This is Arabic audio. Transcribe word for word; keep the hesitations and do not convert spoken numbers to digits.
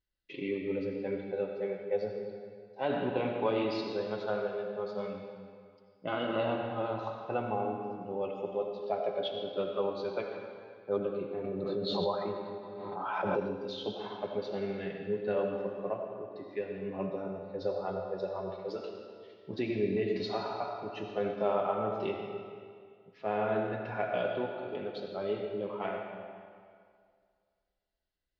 إيه، ولازم تعمل كذا وتعمل كذا. ساعات بيقولوا كلام كويس، زي مثلا إن أنت مثلا يعني كلام معروف اللي هو الخطوات بتاعتك عشان تبدأ تطور ذاتك. هيقول لك إيه، اعمل روتين صباحي. حدد أنت الصبح، هات مثلا نوتة أو مفكرة واكتب فيها إن النهاردة هعمل كذا وهعمل كذا وهعمل كذا، وتيجي بالليل تصحح وتشوف أنت عملت إيه، فاللي أنت حققته كافئ نفسك عليه لو حققت.